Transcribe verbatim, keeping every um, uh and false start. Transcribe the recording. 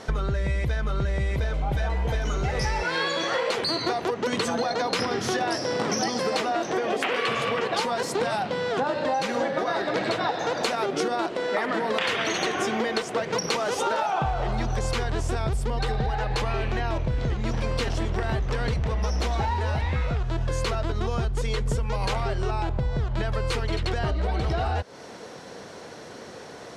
Family, family, fam, fam, family. Five, four, three, two, I got one shot. You lose the love and respect is where the trust stop. New work, top drop. I'm rolling in fifteen minutes like a bus stop. And you can smell this how I'm smoking when I burn out. And you can catch me riding dirty, but my car not. It's love and loyalty into my heart lot. Never turn your back on the light.